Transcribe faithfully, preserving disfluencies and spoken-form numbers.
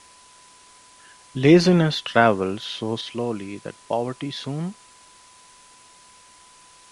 Laziness travels so slowly that poverty soon